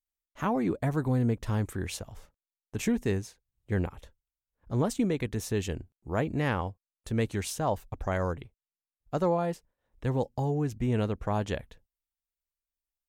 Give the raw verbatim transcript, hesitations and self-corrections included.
How are you ever going to make time for yourself? The truth is, you're not. Unless you make a decision right now to make yourself a priority. Otherwise, there will always be another project.